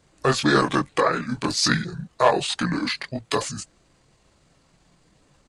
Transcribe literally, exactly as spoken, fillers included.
Es wäre der Teil übersehen, ausgelöscht, und das ist